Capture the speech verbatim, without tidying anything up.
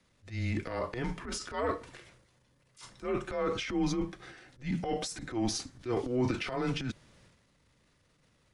the uh, Empress card. Third card shows up the obstacles the, or the challenges